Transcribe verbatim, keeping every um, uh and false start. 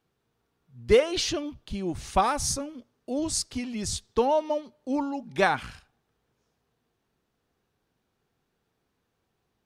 deixam que o façam os que lhes tomam o lugar.